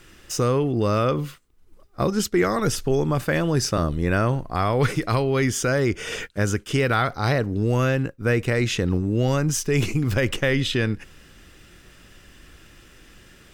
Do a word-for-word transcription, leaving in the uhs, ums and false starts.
So love, I'll just be honest, spoiling my family some, you know, I always, I always say as a kid, I, I had one vacation, one stinking vacation.